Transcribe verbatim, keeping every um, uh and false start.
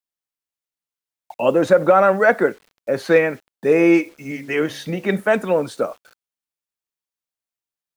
Others have gone on record as saying they they were sneaking fentanyl and stuff.